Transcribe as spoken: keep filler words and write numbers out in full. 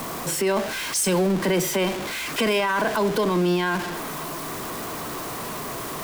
Según crece, crear autonomía